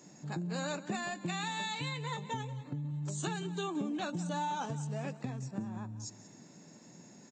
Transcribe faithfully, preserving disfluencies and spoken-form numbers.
ከብር ከቀይነታ ስንቱን ነፍስ አስለቀሳ